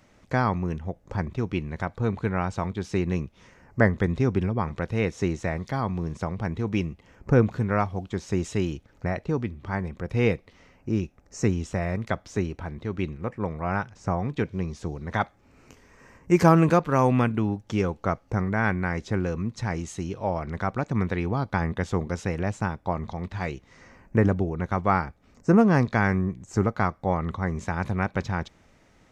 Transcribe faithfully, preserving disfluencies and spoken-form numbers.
เก้าหมื่นหกพัน เที่ยวบินนะครับเพิ่มขึ้นร้อยละ สองจุดสี่หนึ่ง แบ่งเป็นเที่ยวบินระหว่างประเทศ สี่แสนเก้าหมื่นสองพัน เที่ยวบินเพิ่มขึ้นร้อยละ หกจุดสี่สี่ และเที่ยวบินภายในประเทศอีก สี่แสน กับ สี่พัน เที่ยวบินลดลงร้อยละ สองจุดหนึ่งศูนย์ นะครับอีกข่าวนึงครับเรามาดูเกี่ยวกับทางด้านนายเฉลิมชัยศรีอ่อนนะครับรัฐมนตรีว่าการกระทรวงเกษตรและสหกรณ์ของไทยได้ระบุนะครับว่าสำนักงานการศุลกากรแห่งสาธารณรัฐประชาชน